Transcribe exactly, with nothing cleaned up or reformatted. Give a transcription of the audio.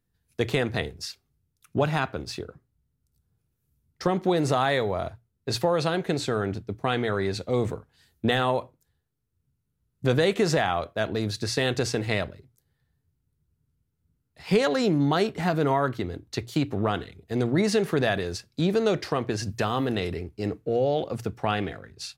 The campaigns. What happens here? Trump wins Iowa. As far as I'm concerned, the primary is over. Now, Vivek is out. That leaves DeSantis and Haley. Haley might have an argument to keep running. And the reason for that is, even though Trump is dominating in all of the primaries,